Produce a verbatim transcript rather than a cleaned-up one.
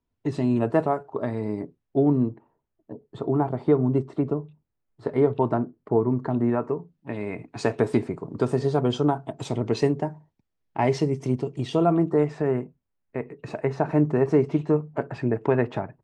Es en Inglaterra, cu- eh, un, eh, o sea, una región, un distrito, o sea, ellos votan por un candidato eh, o sea, específico. Entonces esa persona eh, se representa a ese distrito y solamente ese, eh, esa, esa gente de ese distrito eh, se les puede echar.